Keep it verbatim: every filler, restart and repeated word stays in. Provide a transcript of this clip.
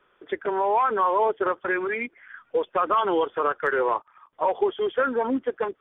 چې کوم وانه هغه سره پرایمري استادانو ور سره کړی و او خصوصا زموږ چې کوم